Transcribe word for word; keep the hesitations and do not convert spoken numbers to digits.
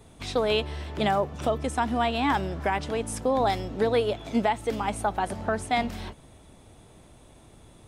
Actually, you know, focus on who I am, graduate school, and really invest in myself as a person.